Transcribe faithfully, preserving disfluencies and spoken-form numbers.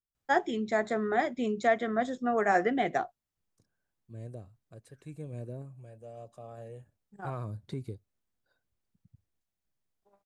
तीन चार चम्मच तीन चार चम्मच उसमें वो डाल दे मैदा। मैदा। अच्छा ठीक है, मैदा। मैदा कहाँ है? हाँ हाँ हाँ, ठीक है।